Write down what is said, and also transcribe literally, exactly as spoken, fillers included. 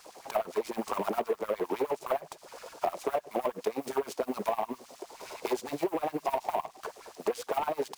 vision from another very real threat, a threat more dangerous than the bomb, is the U N a hawk, disguised